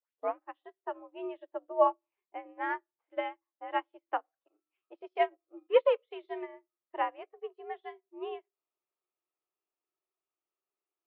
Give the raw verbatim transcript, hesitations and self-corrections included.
faszysta mówienie, że to było na tle rasistowskim. Jeśli się bliżej przyjrzymy sprawie, to widzimy, że nie jest